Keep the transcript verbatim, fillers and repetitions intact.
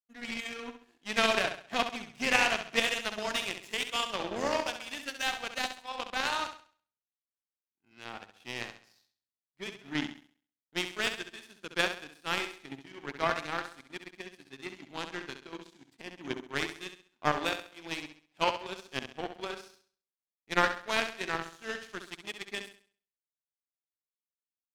under you, you know, to help you get out of bed in the morning and take on the world? I mean, isn't that what that's all about? Not a chance. Good grief. I mean, friends, if this is the best that science can do regarding our significance, is it any wonder that those who tend to embrace it are left feeling helpless and hopeless? In our quest, in our search for significance,